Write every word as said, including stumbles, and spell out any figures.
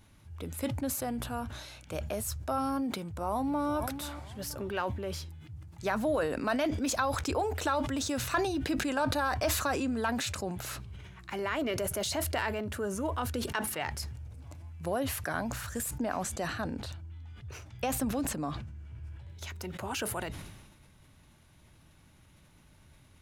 dem Fitnesscenter, der S-Bahn, dem Baumarkt. Du bist unglaublich. Jawohl, man nennt mich auch die unglaubliche Fanny Pipilotta Ephraim Langstrumpf. Alleine, dass der Chef der Agentur so auf dich abfährt. Wolfgang frisst mir aus der Hand. Er ist im Wohnzimmer. Ich hab den Porsche vor der...